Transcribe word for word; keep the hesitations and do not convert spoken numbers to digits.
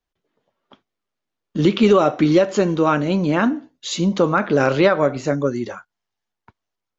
Likidoa pilatzen doan heinean, sintomak larriagoak izango dira.